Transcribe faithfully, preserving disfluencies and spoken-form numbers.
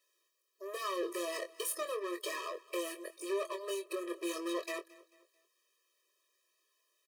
know that it's going to work out, and you're only going to be a little